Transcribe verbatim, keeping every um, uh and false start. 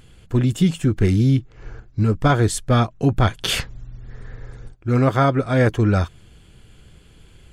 politiques du pays ne paraissent pas opaques. L'honorable Ayatollah